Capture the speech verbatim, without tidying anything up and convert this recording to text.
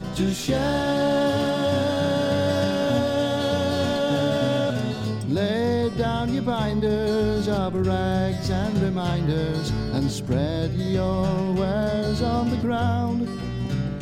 to shine. Lay down your binders of rags and reminders and spread your wares on the ground.